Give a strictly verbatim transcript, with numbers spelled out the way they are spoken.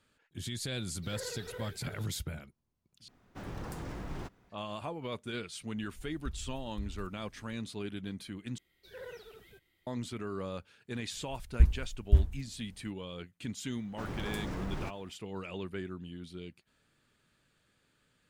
She said it's the best six bucks I ever spent. Uh, how about this? When your favorite songs are now translated into in- songs that are uh, in a soft, digestible, easy to uh, consume marketing or in the dollar store, elevator music.